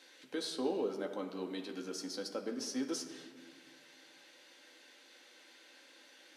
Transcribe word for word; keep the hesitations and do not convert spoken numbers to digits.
de pessoas, né, quando medidas assim são estabelecidas.